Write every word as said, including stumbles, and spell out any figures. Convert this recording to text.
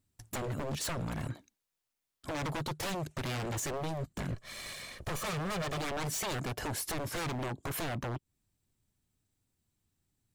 den ursommaren. Hon hade gått och tänkt på det ända sedan vintern. På förmiddagen hade man sett att hustrun själv låg på fäbod